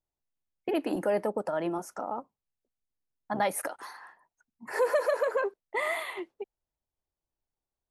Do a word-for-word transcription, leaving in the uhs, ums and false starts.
フィリピン行かれたことありますか？あ、ないっすか？